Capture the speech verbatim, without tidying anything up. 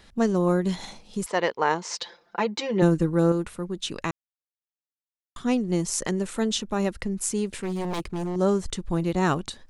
"My lord," he said at last, "I do know the road for which you ask. Kindness and the friendship I have conceived for you make me loath to point it out.